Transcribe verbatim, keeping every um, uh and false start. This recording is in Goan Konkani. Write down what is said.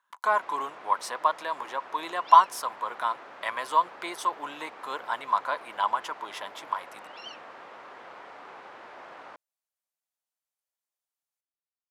उपकार करून व्हॉट्सॲपांतल्या म्हज्या पयल्या पांच संपर्कांक ऍमेझॉन पे चो उल्लेख कर आनी म्हाका इनामाच्या पयशांची म्हायती दी.